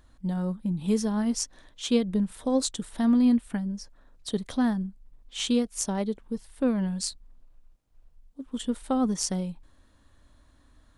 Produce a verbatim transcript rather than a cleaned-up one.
No, in his eyes she had been false to family and friends, to the clan. She had sided with foreigners. What would her father say?